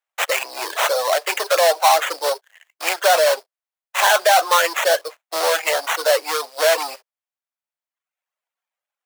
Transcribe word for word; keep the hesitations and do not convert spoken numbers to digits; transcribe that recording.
staying you. So I think if at all possible, you've got to have that mindset beforehand so that you're ready